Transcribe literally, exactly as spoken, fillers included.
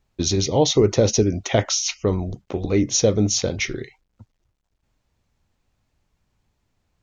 is also attested in texts from the late seventh century.